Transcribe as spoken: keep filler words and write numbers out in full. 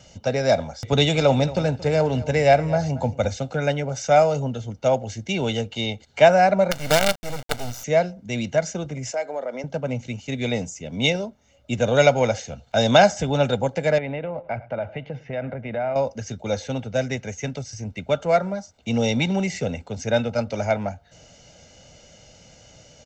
voluntaria de armas. Por ello que el aumento de la entrega voluntaria de armas en comparación con el año pasado es un resultado positivo, ya que cada arma retirada tiene el potencial de evitar ser utilizada como herramienta para infligir violencia, miedo y terror a la población. Además, según el reporte Carabinero, hasta la fecha se han retirado de circulación un total de trescientas sesenta y cuatro armas y nueve mil municiones, considerando tanto las armas